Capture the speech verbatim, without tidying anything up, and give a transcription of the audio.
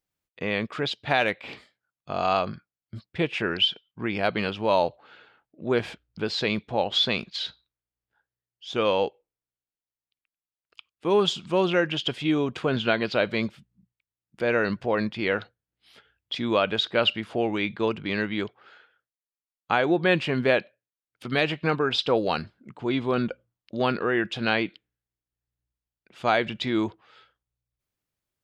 and Chris Paddack, um, pitchers rehabbing as well with the Saint Paul Saints. So those those are just a few Twins nuggets I think that are important here to uh, discuss before we go to the interview. I will mention that the magic number is still one. Cleveland won earlier tonight, five to two.